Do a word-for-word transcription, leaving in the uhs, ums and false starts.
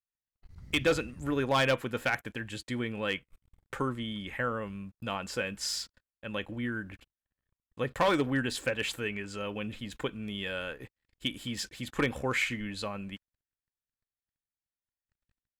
it doesn't really line up with the fact that they're just doing, like, pervy harem nonsense and, like, weird... Like, probably the weirdest fetish thing is uh, when he's putting the... Uh, he, he's he's putting horseshoes on the...